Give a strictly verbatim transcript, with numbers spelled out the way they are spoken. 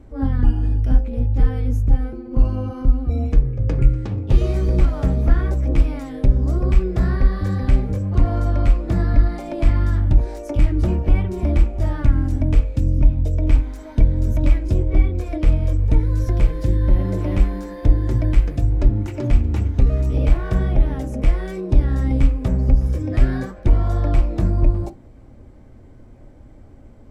Как летали с тобой. И вот в окне луна полная. С кем теперь мне летать? С кем теперь мне летать? С кем теперь мне? Я разгоняюсь на полную.